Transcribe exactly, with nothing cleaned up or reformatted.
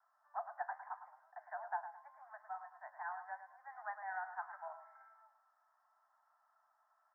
What was Uncoupling, a show about sticking with moments that challenge us even when they're uncomfortable.